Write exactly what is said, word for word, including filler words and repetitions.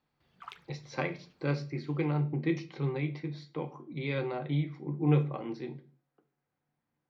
Es zeigt, dass die sogenannten Digital Natives doch eher naiv und unerfahren sind.